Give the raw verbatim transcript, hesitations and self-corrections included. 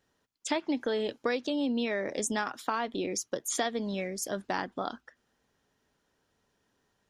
Technically, breaking a mirror is not five years but seven years of bad luck.